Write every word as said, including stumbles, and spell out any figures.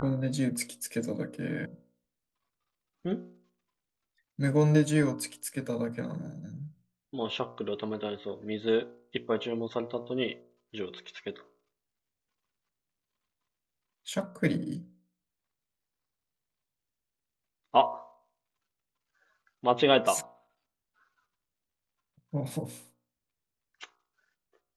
無言で銃突きつけただけ。ん無言で銃を突きつけただけなの。まあ、シャックルを止めたりそう。水いっぱい注文された後に銃を突きつけた。シャックリーあ間違えた。おほ